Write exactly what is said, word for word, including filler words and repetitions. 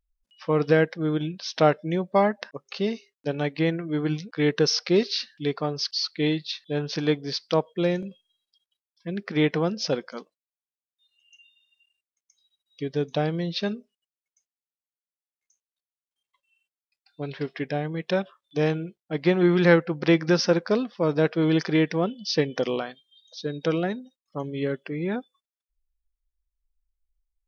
For that we will start new part. Okay, then again we will create a sketch. Click on sketch, then select this top plane and create one circle. Give the dimension one hundred fifty diameter. Then again we will have to break the circle. For that we will create one center line. Center line from here to here.